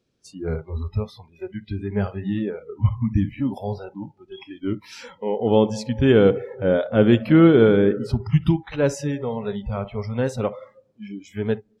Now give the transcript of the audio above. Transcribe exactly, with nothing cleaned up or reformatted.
Si euh, nos auteurs sont des adultes émerveillés euh, ou des vieux grands ados, peut-être les deux, on, on va en discuter euh, euh, avec eux. Euh, ils sont plutôt classés dans la littérature jeunesse. Alors, je, je vais mettre